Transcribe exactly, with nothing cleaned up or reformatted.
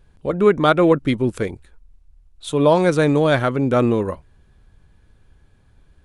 What do it matter what people think? So long as I know I haven't done no wrong.